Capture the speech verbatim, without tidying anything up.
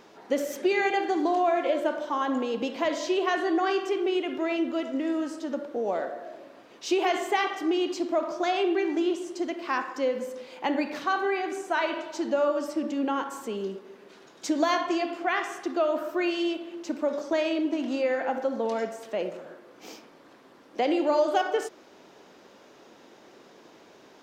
The Spirit of the Lord is upon me, because she has anointed me to bring good news to the poor. She has set me to proclaim release to the captives and recovery of sight to those who do not see, to let the oppressed go free, to proclaim the year of the Lord's favor. Then he rolls up the